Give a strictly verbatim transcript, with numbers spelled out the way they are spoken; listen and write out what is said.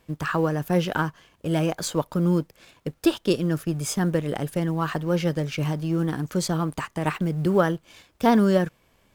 تحول فجأة إلى يأس وقنوط. بتحكي إنه في ديسمبر ألفين وواحد وجد الجهاديون أنفسهم تحت رحمة دول كانوا ير